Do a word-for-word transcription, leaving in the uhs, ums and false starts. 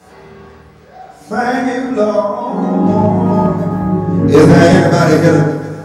Thank you, Lord. Is there anybody here